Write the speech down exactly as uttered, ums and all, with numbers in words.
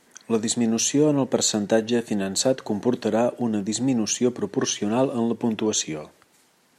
La disminució en el percentatge finançat comportarà una disminució proporcional en la puntuació.